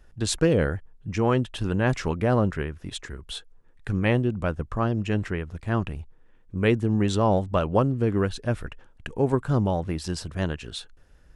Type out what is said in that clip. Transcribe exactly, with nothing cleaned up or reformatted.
Despair, joined to the natural gallantry of these troops, commanded by the prime gentry of the county, made them resolve by one vigorous effort to overcome all these disadvantages.